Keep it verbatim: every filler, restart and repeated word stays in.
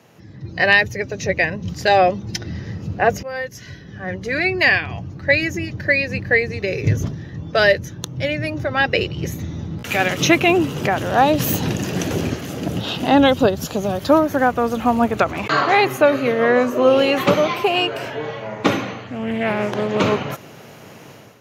and I have to get the chicken. So that's what I'm doing now. Crazy, crazy, crazy days. But anything for my babies. Got our chicken, got our rice, and our plates, because I totally forgot those at home like a dummy. Alright, so here's Lily's little cake. And we have a little